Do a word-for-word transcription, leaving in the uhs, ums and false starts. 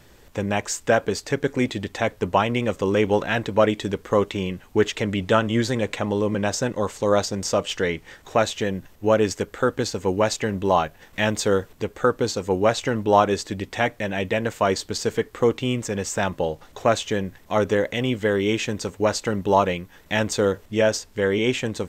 The next step is typically to detect the binding of the labeled antibody to the protein, which can be done using a chemiluminescent or fluorescent substrate. Question: what is the purpose of a Western blot? Answer: the purpose of a Western blot is to detect and identify specific proteins in a sample. Question: are there any variations of Western blotting? Answer: yes, variations of